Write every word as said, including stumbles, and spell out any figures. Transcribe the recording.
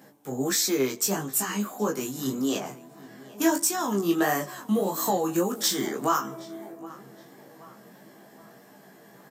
不是降灾祸的意念，要叫你们末后有指望。